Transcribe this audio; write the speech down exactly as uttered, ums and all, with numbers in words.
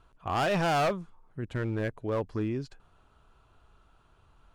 "I have," returned Nick, well pleased.